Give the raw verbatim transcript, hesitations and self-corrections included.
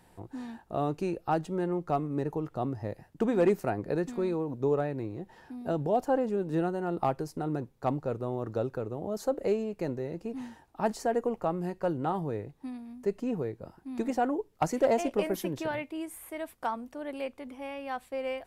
कि ਅੱਜ ਮੈਨੂੰ ਕੰਮ ਮੇਰੇ ਕੋਲ ਕੰਮ ਹੈ ਟੂ ਬੀ ਵੈਰੀ ਫਰੈਂਕ ਇਹਦੇ 'ਚ ਕੋਈ ਦੋ ਰਾਏ ਨਹੀਂ ਹੈ ਬਹੁਤ ਸਾਰੇ ਜੋ ਜਿਨ੍ਹਾਂ ਦੇ ਨਾਲ ਆਰਟਿਸਟ ਨਾਲ ਮੈਂ ਕੰਮ ਕਰਦਾ ਹਾਂ ਔਰ ਗੱਲ ਕਰਦਾ ਹਾਂ ਉਹ ਸਭ ਇਹੀ ਕਹਿੰਦੇ ਹੈ ਕਿ ਅੱਜ ਸਾਡੇ ਕੋਲ ਕੰਮ ਹੈ ਕੱਲ ਨਾ ਹੋਏ ਤੇ ਕੀ ਹੋਏਗਾ ਕਿਉਂਕਿ ਸਾਨੂੰ ਅਸੀਂ ਤਾਂ ਐਸੀ ਪ੍ਰੋਫੈਸ਼ਨ 'ਚ ਇਨਸਿਕਿਉਰਿਟੀਜ਼ ਸਿਰਫ ਕੰਮ ਤੋਂ ਰਿਲੇਟਡ ਹੈ ਜਾਂ ਫਿਰ